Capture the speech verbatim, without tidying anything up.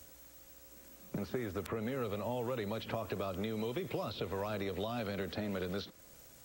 And sees the premiere of an already much talked about new movie, plus a variety of live entertainment in this